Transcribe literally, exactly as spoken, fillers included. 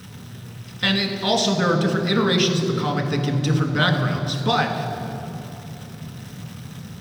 And it also, there are different iterations of the comic that give different backgrounds, but